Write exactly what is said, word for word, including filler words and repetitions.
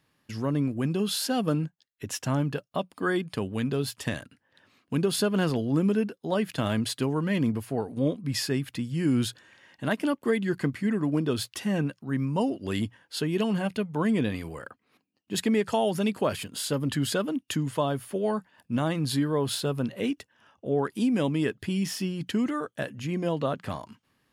running Windows seven, it's time to upgrade to Windows ten. Windows seven has a limited lifetime still remaining before it won't be safe to use, and I can upgrade your computer to Windows ten remotely so you don't have to bring it anywhere. Just give me a call with any questions, seven two seven, two five four, nine zero seven eight, or email me at p c tutor at gmail dot com.